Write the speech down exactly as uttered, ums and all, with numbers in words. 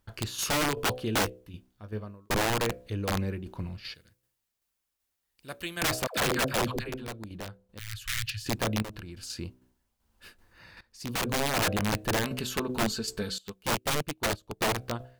che solo pochi eletti avevano l'onore e l'onere di conoscere. La prima era stata legata ai poteri della guida e alla sua necessità di nutrirsi. Si vergognava di ammettere anche solo con se stesso che ai tempi quella scoperta